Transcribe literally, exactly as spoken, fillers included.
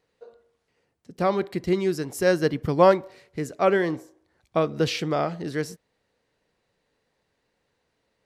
The Talmud continues and says that he prolonged his utterance of the Shema, his recitation.